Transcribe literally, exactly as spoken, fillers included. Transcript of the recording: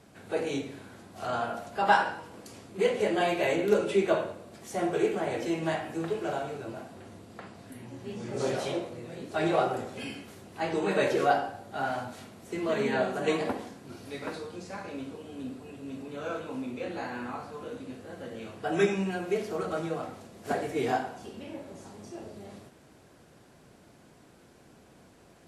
Vậy thì uh, các bạn biết hiện nay cái lượng truy cập xem clip này ở trên mạng YouTube là bao nhiêu rồi ạ? mười triệu. Bao nhiêu ạ? Anh Tú mười bảy triệu ạ. À, xin mời uh, Văn Linh ạ. Về con số chính xác thì mình không mình không mình không nhớ đâu, nhưng mà mình biết là nó số lượng truy cập rất là nhiều. Bạn Minh biết số lượng bao nhiêu ạ? Dạ chị Thủy ạ. Chị biết là sáu triệu rồi.